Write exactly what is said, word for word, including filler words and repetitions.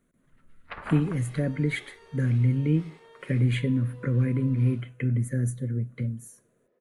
He established the Lilly tradition of providing aid to disaster victims.